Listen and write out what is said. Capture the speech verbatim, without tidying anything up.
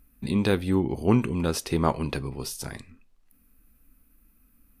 Interview rund um das Thema Unterbewusstsein.